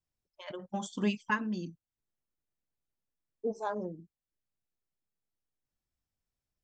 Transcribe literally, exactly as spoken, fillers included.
Quero construir família. O valor.